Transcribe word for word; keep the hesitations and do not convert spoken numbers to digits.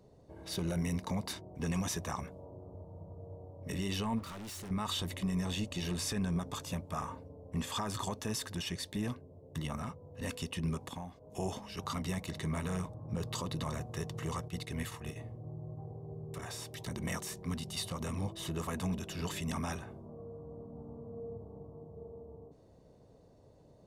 Seule la mienne compte, donnez-moi cette arme. Mes vieilles jambes gravissent les marches avec une énergie qui, je le sais, ne m'appartient pas. Une phrase grotesque de Shakespeare, il y en a, l'inquiétude me prend. Oh, je crains bien quelques malheurs me trottent dans la tête plus rapide que mes foulées. Passe, putain de merde, cette maudite histoire d'amour, ce devrait donc de toujours finir mal.